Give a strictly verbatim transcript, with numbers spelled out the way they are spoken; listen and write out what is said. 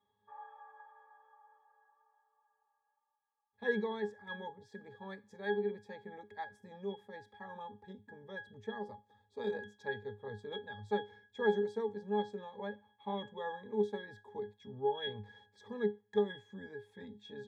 Hey guys, and welcome to Simply Hike. Today we're going to be taking a look at the North Face Paramount Peak convertible trouser. So let's take a closer look now. So the trouser itself is nice and lightweight, hard wearing, and also is quick drying. Let's kind of go through the features